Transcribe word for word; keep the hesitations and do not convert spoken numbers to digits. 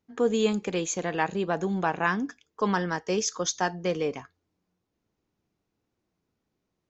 podien créixer a la riba d'un barranc com al mateix costat de l'era.